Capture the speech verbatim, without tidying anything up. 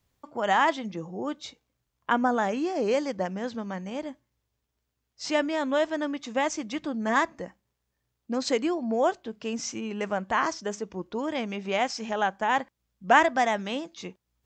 A coragem de Ruth, amá-la-ia ele da mesma maneira? Se a minha noiva não me tivesse dito nada, não seria o morto quem se levantasse da sepultura e me viesse relatar barbaramente